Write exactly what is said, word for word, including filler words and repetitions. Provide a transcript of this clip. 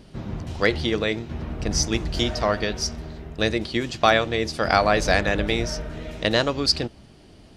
Great healing, can sleep key targets, landing huge bio nades for allies and enemies, and Nano Boost can